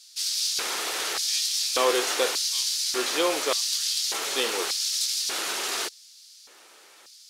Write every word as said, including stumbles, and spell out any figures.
Notice that resumes operating seamlessly.